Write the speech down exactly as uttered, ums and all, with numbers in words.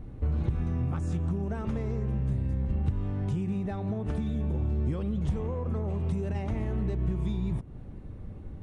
Ma sicuramente ti ridà un motivo e ogni giorno ti rende più vivo.